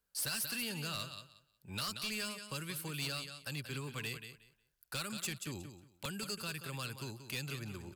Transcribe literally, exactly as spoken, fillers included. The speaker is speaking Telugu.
శాస్త్రీయంగా నాక్లియా పర్విఫోలియా అని పిలువబడే కరం చెట్టు పండుగ కార్యక్రమాలకు కేంద్ర బిందువు.